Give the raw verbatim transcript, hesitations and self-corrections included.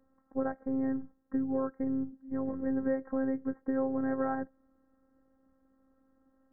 what I can, do working, you know, when I'm in the vet clinic, but still, whenever I